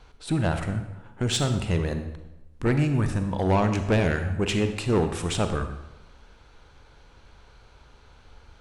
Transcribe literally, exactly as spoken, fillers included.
Soon after, her son came in, bringing with him a large bear which he had killed for supper.